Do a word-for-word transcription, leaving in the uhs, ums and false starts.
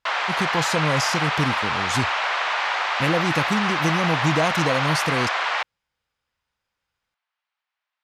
o che possano essere pericolosi. Nella vita quindi veniamo guidati dalla nostra